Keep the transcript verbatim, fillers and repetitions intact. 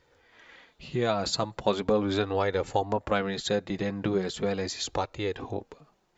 Here are some possible reasons why the former Prime Minister didn't do as well as his party had hoped.